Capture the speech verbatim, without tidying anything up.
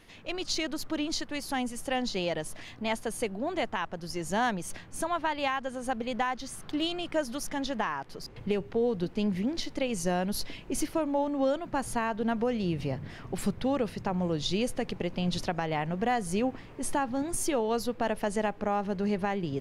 emitidos por instituições estrangeiras. Nesta segunda etapa dos exames, são avaliadas as habilidades clínicas dos candidatos. Leopoldo tem vinte e três anos e se formou no ano passado na Bolívia. O futuro oftalmologista, que pretende trabalhar no Brasil, estava ansioso para fazer a prova do Revalida.